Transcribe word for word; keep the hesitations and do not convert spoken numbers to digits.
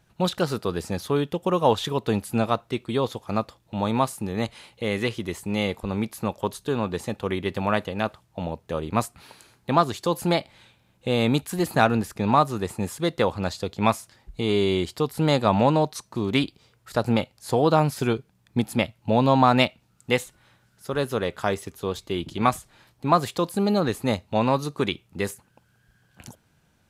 もしかするとですね、そういうところがお仕事につながっていく要素かなと思いますんでね、えー、ぜひですね、このみっつのコツというのをですね、取り入れてもらいたいなと思っております。で、まずひとつめ、えー、みっつですね、あるんですけど、まずですね、すべてお話しておきます。えー、ひとつめがものづくり、ふたつめ、相談する、みっつめ、モノマネです。それぞれ解説をしていきます。でまずひとつめのですね、ものづくりです。